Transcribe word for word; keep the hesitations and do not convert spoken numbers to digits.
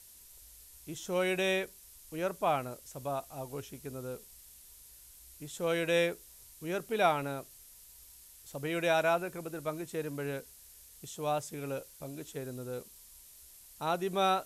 ഈശോയുടെ ഉയർപ്പാണ് സഭ ആഘോഷിക്കുന്നത്. ഈശോയുടെ ഉയർപ്പിലാണ് സഭയുടെ ആരാധനക്രമത്തിൽ പങ്കുചേരുമ്പോൾ വിശ്വാസികൾ പങ്കുചേരുന്നത്. ആദിമ